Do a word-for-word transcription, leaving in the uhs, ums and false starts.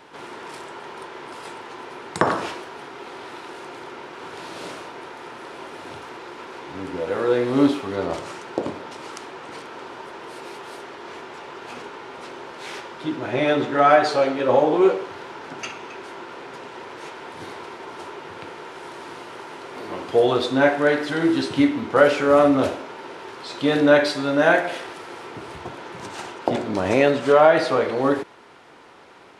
We've got everything loose. We're gonna keep my hands dry so I can get a hold of it. I'm going to pull this neck right through, just keeping pressure on the skin next to the neck. Keeping my hands dry so I can work.